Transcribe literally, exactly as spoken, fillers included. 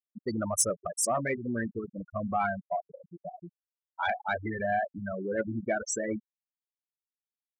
thinking to myself, like, Sergeant Major of the Marine Corps is going to come by and talk to everybody. I, I hear that, you know, whatever you got to say,